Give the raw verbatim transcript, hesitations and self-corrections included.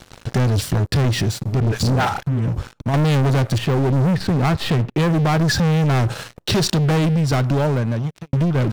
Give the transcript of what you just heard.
that is flirtatious, but it's not. You know, my man was at the show with me. He seen I shake everybody's hand, I kiss the babies, I do all that. Now you can't do that